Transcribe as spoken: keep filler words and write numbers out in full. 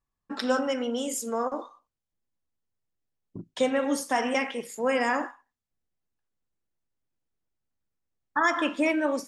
un clon de mí mismo, ¿qué me gustaría que fuera? Ah, que qué me gustaría